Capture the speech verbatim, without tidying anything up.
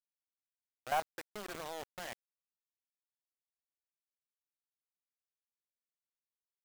That's the key to the whole thing.